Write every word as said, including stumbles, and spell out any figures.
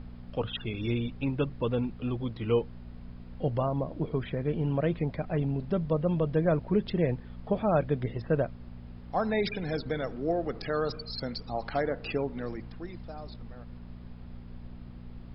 qorsheeyay in dad badan lagu dilo. Obama wuxuu sheegay in Mareykanka ay muddo badanba dagaal kula jireen kooxaha argagixisada. Our nation has been at war with terrorists since Al-Qaeda killed nearly three thousand Americans.